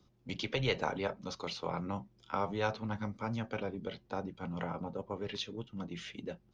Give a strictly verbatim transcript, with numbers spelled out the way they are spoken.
Wikipedia Italia, lo scorso anno, ha avviato una campagna per la libertà di panorama dopo aver ricevuto una diffida.